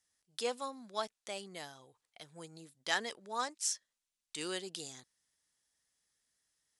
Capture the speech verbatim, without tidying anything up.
Give them what they know, and when you've done it once, do it again.